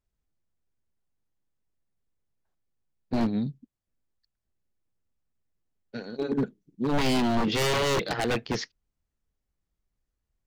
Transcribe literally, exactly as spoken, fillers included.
हम्म। हम्म। नहीं, मुझे हालांकि